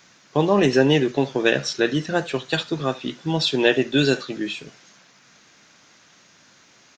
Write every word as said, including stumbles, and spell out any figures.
Pendant les années de controverse, la littérature cartographique mentionnait les deux attributions.